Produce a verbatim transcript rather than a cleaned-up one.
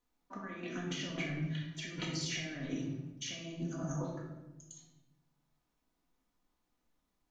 operate on children through his charity, Chain of Hope.